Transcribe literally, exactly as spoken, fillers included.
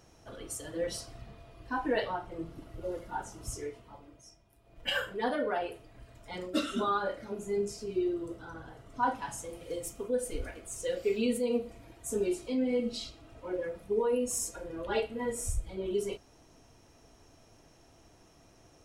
So there's copyright law can really cause some serious problems. Another right and law that comes into uh, podcasting is publicity rights. So if you're using somebody's image or their voice or their likeness and you're using